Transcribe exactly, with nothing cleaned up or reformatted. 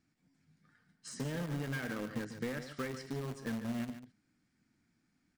San Leonardo has vast rice fields and land